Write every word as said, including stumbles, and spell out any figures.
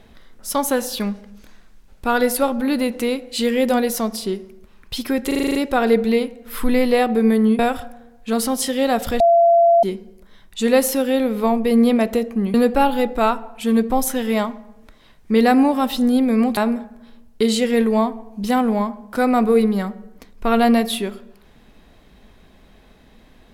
Sensation. Par les soirs bleus d'été, j'irai dans les sentiers. Picoté par les blés, fouler l'herbe menue, j'en sentirai la fraîche. Je laisserai le vent baigner ma tête nue. Je ne parlerai pas, je ne penserai rien, mais l'amour infini me monte l'âme, et j'irai loin, bien loin, comme un bohémien, par la nature.